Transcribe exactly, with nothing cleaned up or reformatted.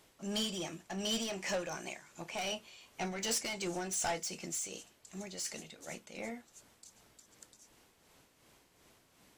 medium, a medium coat on there, okay? And we're just going to do one side so you can see. And we're just going to do it right there.